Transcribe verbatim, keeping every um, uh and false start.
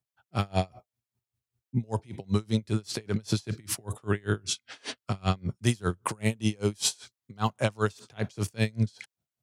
uh, more people moving to the state of Mississippi for careers. Um, these are grandiose Mount Everest types of things.